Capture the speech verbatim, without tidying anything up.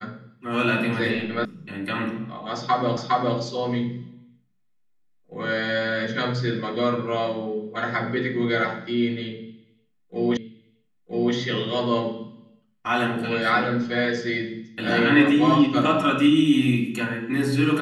اه القديمة زي دي مثلا يعني جامدة. أصحابي أصحابي أخصامي، وشمس المجرة، وأنا حبيتك وجرحتيني، ووش الغضب، عالم فاسد. وعالم فاسد. الأغاني أيوة دي مؤخر. الفترة دي كانت نزلوا